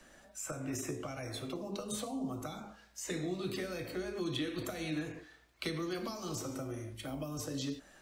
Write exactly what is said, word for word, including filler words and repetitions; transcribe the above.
saber separar isso. Eu tô contando só uma, tá? Segundo que, que o Diego tá aí, né? Quebrou minha balança também. Tinha uma balança de...